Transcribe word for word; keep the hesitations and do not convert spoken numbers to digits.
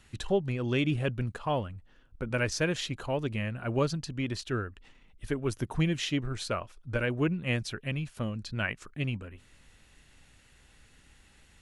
He told me a lady had been calling, but that I said if she called again, I wasn't to be disturbed. If it was the Queen of Sheba herself, that I wouldn't answer any phone tonight for anybody.